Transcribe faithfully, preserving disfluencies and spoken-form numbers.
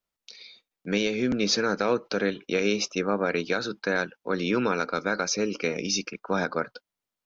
Meie hümni sõnade autoril ja Eesti Vabariigi asutajal oli Jumalaga väga selge ja isiklik vahekord.